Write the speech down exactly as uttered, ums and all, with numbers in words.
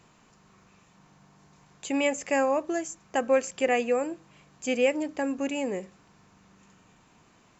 тюменская область тобольский район деревня тамбурины